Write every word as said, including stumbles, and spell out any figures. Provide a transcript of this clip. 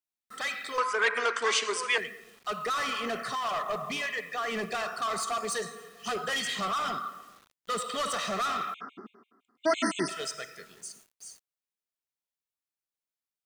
Tight clothes, the regular clothes she was wearing. A guy in a car, a bearded guy in a car stops and says, that is haram. Those clothes are haram. Respected listeners.